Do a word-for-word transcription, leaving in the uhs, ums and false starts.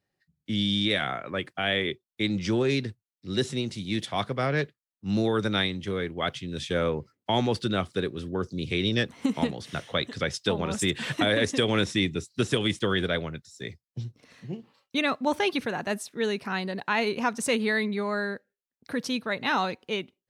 Yeah, like I enjoyed listening to you talk about it more than I enjoyed watching the show. Almost enough that it was worth me hating it. Almost, not quite, because I still want to see. I, I still want to see the the Sylvie story that I wanted to see. You know, well, thank you for that. That's really kind. And I have to say, hearing your critique right now, it, it